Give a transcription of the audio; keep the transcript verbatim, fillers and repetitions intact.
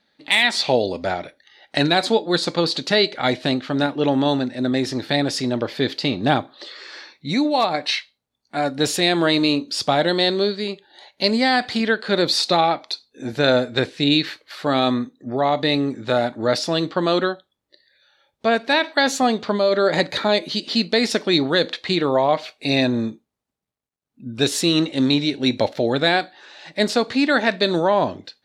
asshole about it. And that's what we're supposed to take, I think, from that little moment in Amazing Fantasy number fifteen. Now, you watch uh, the Sam Raimi Spider-Man movie, and yeah, Peter could have stopped the the thief from robbing that wrestling promoter. But that wrestling promoter had kind he he basically ripped Peter off in the scene immediately before that. And so Peter had been wronged.